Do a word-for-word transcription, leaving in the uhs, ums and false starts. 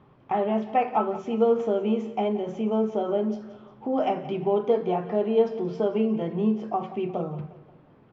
I respect our civil service and the civil servants who have devoted their careers to serving the needs of people.